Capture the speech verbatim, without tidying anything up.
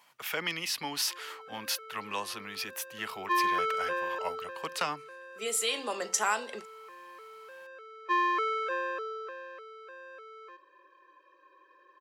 Feminismus. Und darum lassen wir uns jetzt die kurze Rede einfach auch gerade kurz an. Wir sehen momentan im